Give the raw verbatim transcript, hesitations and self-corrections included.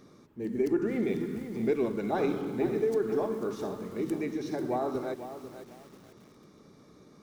Maybe they were dreaming in the middle of the night. Maybe they were drunk or something. Maybe they just had wild imagination.